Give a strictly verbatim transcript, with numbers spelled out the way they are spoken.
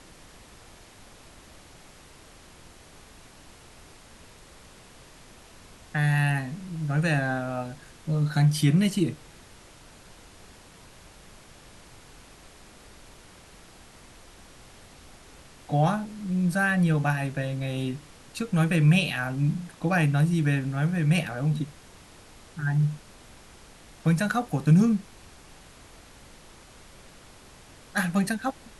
À, nói về ờ, kháng chiến đấy chị. Có ra nhiều bài về ngày trước nói về mẹ, có bài nói gì về nói về mẹ phải không chị? À, Vầng trăng khóc của Tuấn Hưng. À, Vầng trăng khóc